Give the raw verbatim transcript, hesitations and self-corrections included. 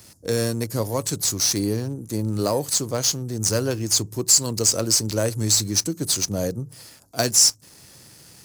äh, eine Karotte zu schälen, den Lauch zu waschen, den Sellerie zu putzen und das alles in gleichmäßige Stücke zu schneiden, als